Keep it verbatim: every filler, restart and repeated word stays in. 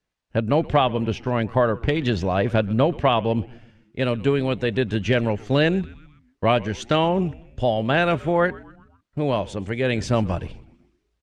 had no problem destroying Carter Page's life, had no problem, you know, doing what they did to General Flynn, Roger Stone, Paul Manafort. Who else? I'm forgetting somebody.